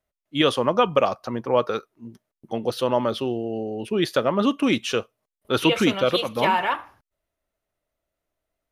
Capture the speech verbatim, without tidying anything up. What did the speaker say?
Io sono Gabratta, mi trovate con questo nome su, su Instagram e su Twitch, eh, su io Twitter, sono pardon. Chiara.